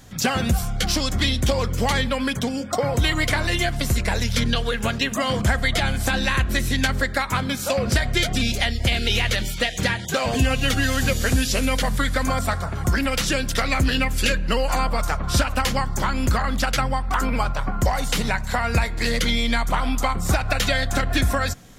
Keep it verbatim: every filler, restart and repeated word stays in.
Johns, should be told, boy, no me too cold. Lyrically and physically, you know we run the road. Every dancer artist in Africa, I'm his soul. Check the D N A, me and them step that down. You're the real definition of Africa massacre. We no change color, me no fake, no avatar. Shatter walk bang gun, shatter walk bang water. Boys still a call like baby in a pamper. Saturday thirty-first.